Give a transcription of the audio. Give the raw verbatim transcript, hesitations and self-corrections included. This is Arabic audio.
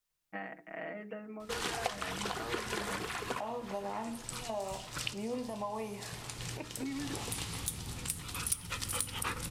آه، آه، ده الموضوع ده مشوق جدا. اه ده انا عندي فيها ميول دموية.